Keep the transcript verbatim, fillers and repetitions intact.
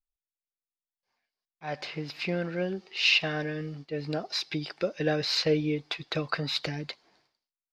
At his funeral, Shannon does not speak but allows Sayid to talk instead.